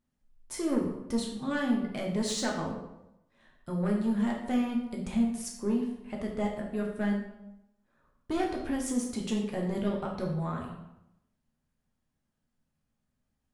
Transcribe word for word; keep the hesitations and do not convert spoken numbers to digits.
Two, the swine and the shovel. And when you had feigned intense grief at the death of your friend, beg the princess to drink a little of the wine.